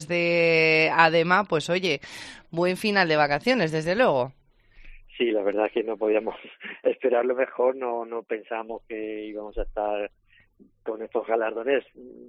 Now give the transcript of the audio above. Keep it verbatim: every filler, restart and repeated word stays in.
de ADEMA, pues oye, buen final de vacaciones, desde luego. Sí, la verdad es que no podíamos esperarlo mejor, no, no pensábamos que íbamos a estar con estos galardones.